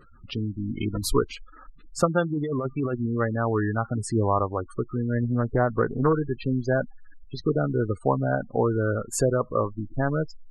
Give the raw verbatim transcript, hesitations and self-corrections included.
watching the A D E M switch. Sometimes you get lucky like me right now where you're not going to see a lot of like flickering or anything like that, but in order to change that, just go down to the format or the setup of the cameras,